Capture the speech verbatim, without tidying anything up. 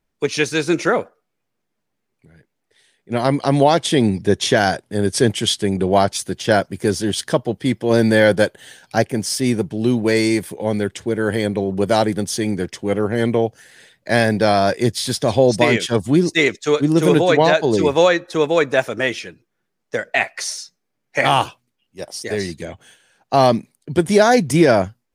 which just isn't true. Right. You know, I'm I'm watching the chat, and it's interesting to watch the chat because there's a couple people in there that I can see the blue wave on their Twitter handle without even seeing their Twitter handle. And uh, it's just a whole Steve, bunch of we. Steve, to, we live to in avoid a duopoly. to avoid to avoid defamation, they're X. Handle. Ah, yes, yes, there you go. Um, but the idea